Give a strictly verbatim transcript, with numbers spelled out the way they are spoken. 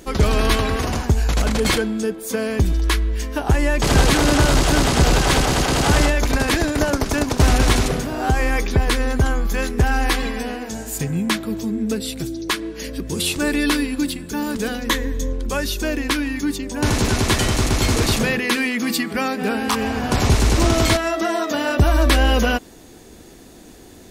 Anne cennet sen, ayakların altında, ayakların altında, ayakların altında. Senin kokun başka, boş ver Louis Gucci Prada, boş ver Louis Gucci Prada, boş ver Louis Gucci Prada.